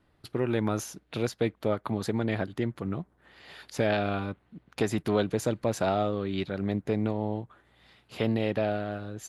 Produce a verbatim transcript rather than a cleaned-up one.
los problemas respecto a cómo se maneja el tiempo, ¿no? O sea, que si tú vuelves al pasado y realmente no generas